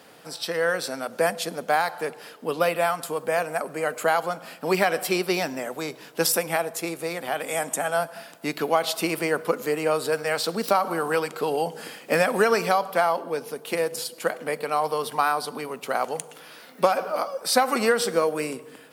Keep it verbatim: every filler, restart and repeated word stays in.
chairs and a bench in the back that would lay down to a bed, and that would be our traveling. And we had a T V in there. We this thing had a T V. It had an antenna. You could watch T V or put videos in there. So we thought we were really cool, and that really helped out with the kids tra- making all those miles that we would travel. But uh, several years ago, we